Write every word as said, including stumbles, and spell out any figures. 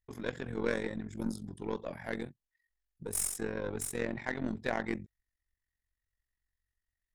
وفي الاخر هوايه، يعني مش بنزل بطولات او حاجه. بس بس هي يعني حاجه ممتعه جدا.